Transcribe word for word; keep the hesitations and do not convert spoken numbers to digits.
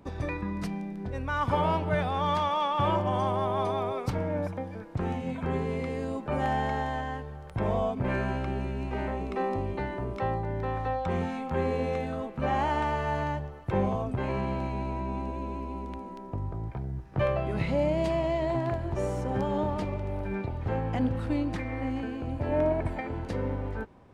in my hungry arms. Be real black for me. Be real black for me. Your hair soft and crinkly,